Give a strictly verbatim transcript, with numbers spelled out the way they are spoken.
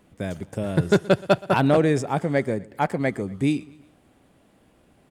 that because I noticed I can make a I can make a beat